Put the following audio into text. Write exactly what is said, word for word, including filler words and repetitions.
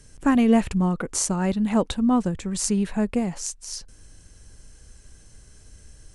Fanny left Margaret's side and helped her mother to receive her guests.